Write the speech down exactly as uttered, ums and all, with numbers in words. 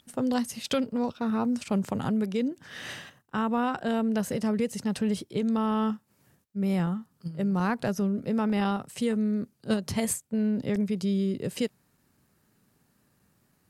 fünfunddreißig-Stunden-Woche haben, schon von Anbeginn. Aber ähm, das etabliert sich natürlich immer mehr mhm. im Markt. Also immer mehr Firmen äh, testen irgendwie die vier